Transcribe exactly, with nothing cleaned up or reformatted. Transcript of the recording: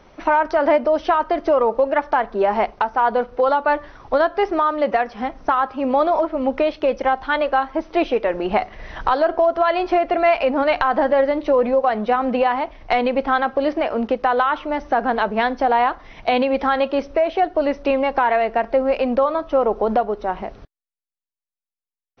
फरार चल रहे दो शातिर चोरों को गिरफ्तार किया है। आसाद उर्फ पोला पर उनतीस मामले दर्ज हैं। साथ ही मोनू उर्फ मुकेश केचरा थाने का हिस्ट्री शीटर भी है। अलवर कोतवाली क्षेत्र में इन्होंने आधा दर्जन चोरियों को अंजाम दिया है। एनईबी थाना पुलिस ने उनकी तलाश में सघन अभियान चलाया। एनईबी थाने की स्पेशल पुलिस टीम ने कार्रवाई करते हुए इन दोनों चोरों को दबोचा है।